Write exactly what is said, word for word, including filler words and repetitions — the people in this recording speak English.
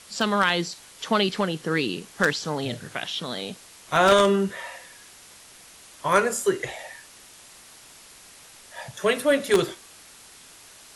summarize twenty twenty-three personally and professionally? Um, honestly, twenty twenty-two was